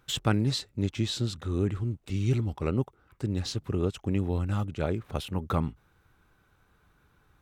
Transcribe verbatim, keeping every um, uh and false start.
سُہ پننِس نیٚچِوِ سٕنٛز گٲڑۍ ہُند تیل مۄکلنُک تہٕ نٮ۪صف رٲژ کُنہِ وٲناکھ جایہِ پھسنُک غم